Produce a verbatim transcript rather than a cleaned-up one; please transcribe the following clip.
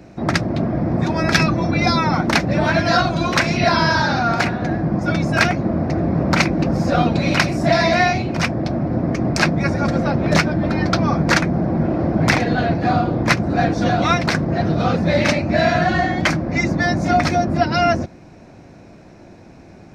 They want to know who we are. They want to know who we are. So we say. So we say. You guys help us up. You guys help me in. Come on. We're here to let them know. To let them show. What? That the Lord's been good. He's been so good to us.